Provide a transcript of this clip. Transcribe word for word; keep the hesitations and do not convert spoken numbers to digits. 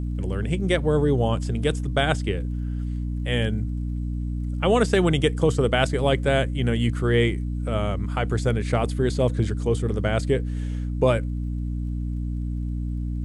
going to learn. He can get wherever he wants, and he gets the basket. And I want to say when you get close to the basket like that, you know, you create um, high percentage shots for yourself because you're closer to the basket. But